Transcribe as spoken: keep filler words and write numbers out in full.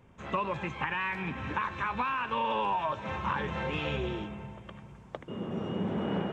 Todos estarán acabados al fin.